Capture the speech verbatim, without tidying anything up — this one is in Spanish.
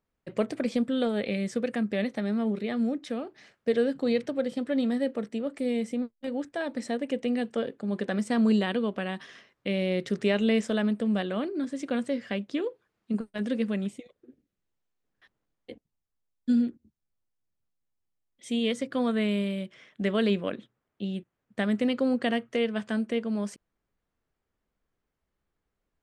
Deporte, por ejemplo, lo de eh, Supercampeones también me aburría mucho, pero he descubierto, por ejemplo, animes deportivos que sí me gusta, a pesar de que tenga to- como que también sea muy largo para eh, chutearle solamente un balón. No sé si conoces Haikyuu, encuentro que es buenísimo. Ujú. Sí, ese es como de, de voleibol y también tiene como un carácter bastante como